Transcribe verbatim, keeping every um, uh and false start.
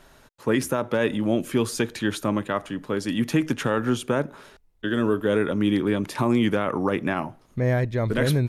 place that bet. You won't feel sick to your stomach after you place it. You take the Chargers bet, you're going to regret it immediately. I'm telling you that right now. May I jump next... in and